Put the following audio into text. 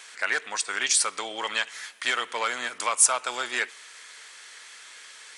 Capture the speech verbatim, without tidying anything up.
лет может увеличиться до уровня первой половины двадцатого века.